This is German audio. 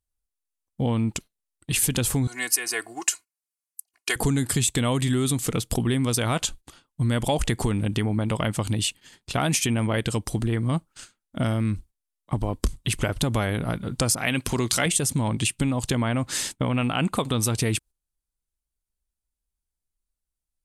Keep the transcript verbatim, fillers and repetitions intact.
Und ich finde, das funktioniert sehr, sehr gut. Der Kunde kriegt genau die Lösung für das Problem, was er hat. Und mehr braucht der Kunde in dem Moment auch einfach nicht. Klar entstehen dann weitere Probleme. Ähm, aber ich bleibe dabei. Das eine Produkt reicht erstmal. Und ich bin auch der Meinung, wenn man dann ankommt und sagt, ja, ich